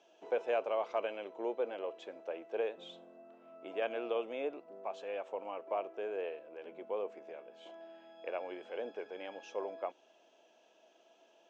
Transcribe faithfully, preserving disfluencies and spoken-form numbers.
Empecé a trabajar en el club en el ochenta y tres y ya en el dos mil pasé a formar parte de, del equipo de oficiales. Era muy diferente, teníamos solo un campo.